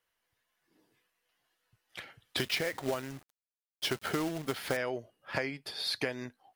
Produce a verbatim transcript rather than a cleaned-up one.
To check one, to pull the fell, hide, skin